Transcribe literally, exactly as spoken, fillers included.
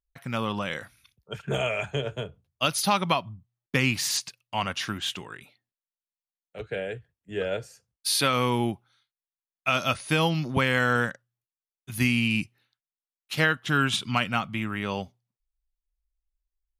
another layer. Let's talk about based on a true story. Okay. Yes. So a, a film where the characters might not be real,